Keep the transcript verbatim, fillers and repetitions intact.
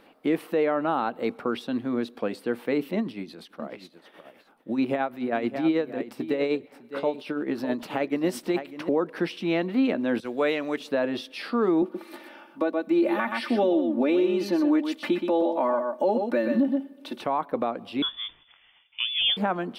if they are not a person who has placed their faith in Jesus Christ. Jesus Christ. We have the idea that today culture is antagonistic toward Christianity, and there's a way in which that is true. But the actual ways in which people are open to talk about Jesus haven't